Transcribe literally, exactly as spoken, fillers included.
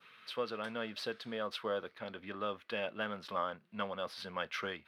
So was it, I know you've said to me elsewhere that kind of you loved uh, Lennon's line, "No one else is in my tree."